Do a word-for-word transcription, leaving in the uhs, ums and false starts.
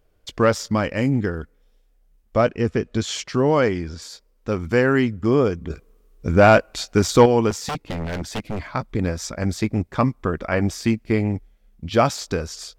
express my anger. But if it destroys the very good that the soul is seeking, I'm seeking happiness, I'm seeking comfort, I'm seeking justice,